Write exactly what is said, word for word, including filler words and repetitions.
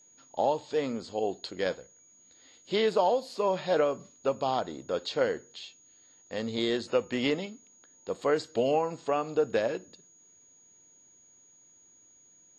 All things hold together. He is also head of the body, the church, and he is the beginning, the firstborn from the dead,